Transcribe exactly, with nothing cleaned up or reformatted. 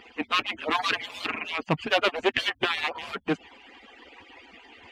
इंदौर के घरों सबसे ज्यादा विजिटेड